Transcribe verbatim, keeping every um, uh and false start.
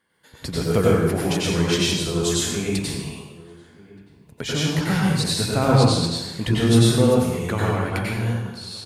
to the third and fourth generations of those who hate me, but showing kindness to the thousands and to those who love me and guard my commandments.